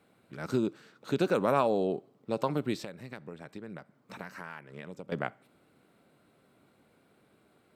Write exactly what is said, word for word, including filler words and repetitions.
แล้วคือคือถ้าเกิดว่าเราเราต้องไปพรีเซนต์ให้กับบริษัทที่เป็นแบบธนาคารอย่างเงี้ยเราจะไปแบบ